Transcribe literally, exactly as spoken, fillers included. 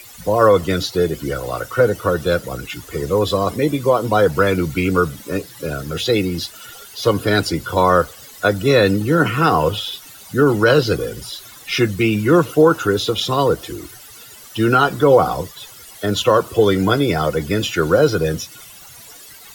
borrow against it. If you have a lot of credit card debt, why don't you pay those off? Maybe go out and buy a brand new Beamer, uh, Mercedes, some fancy car. Again, your house, your residence should be your fortress of solitude. Do not go out and start pulling money out against your residence